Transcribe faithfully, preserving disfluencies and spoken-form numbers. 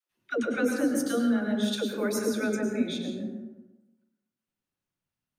But the president still managed to force his resignation.